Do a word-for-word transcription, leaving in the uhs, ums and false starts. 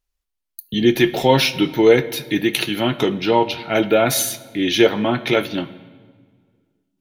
Il était proche de poètes et d'écrivains comme Georges Haldas et Germain Clavien.